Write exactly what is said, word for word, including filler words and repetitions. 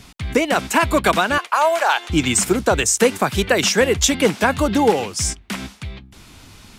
Ven a Taco Cabana ahora y disfruta de steak fajita y shredded chicken taco duos.